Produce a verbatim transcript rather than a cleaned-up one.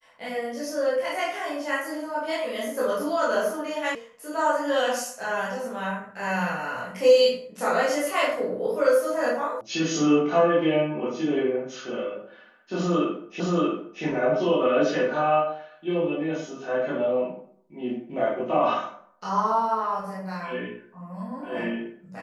嗯，就是看再看一下这些动画片里面是怎么做的，说不定还知道这个是呃叫什么呃，可以找到一些菜谱或者做菜的方法。其实他那边我记得有点扯，就是挺难做的，而且他用的那个食材可能你买不到。哦，在那儿，对哦。对，